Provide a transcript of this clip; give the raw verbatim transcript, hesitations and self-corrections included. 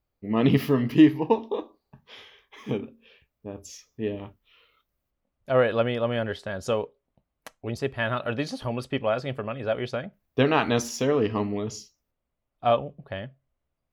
money from people. That's yeah. All right, let me let me understand. So when you say panhandle, are these just homeless people asking for money? Is that what you're saying? They're not necessarily homeless. Oh, okay.